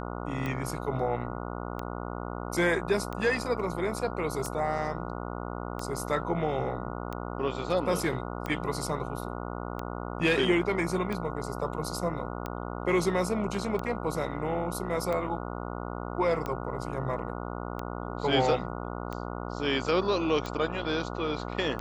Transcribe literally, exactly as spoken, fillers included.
y dice como se, ya, ya hice la transferencia, pero se está se está como procesando. Está haciendo, sí, procesando justo. Y, sí. y ahorita me dice lo mismo, que se está procesando. Pero se me hace muchísimo tiempo, o sea, no se me hace algo cuerdo, por así llamarlo. Como... Sí, ¿sabes? Sí, ¿sabes lo, lo extraño de esto? Es que